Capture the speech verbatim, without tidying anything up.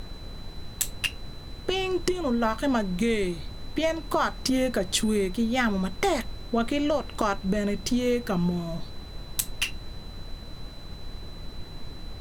Piny tin oloke mager pien kot tye ka cwer ki yamo matek wa ki lut kot bene tye ka mol.